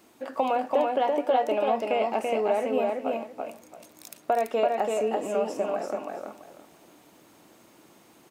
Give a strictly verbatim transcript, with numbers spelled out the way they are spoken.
Como es como este plástico, la tenemos que asegurar bien, bien para que así no se mueva.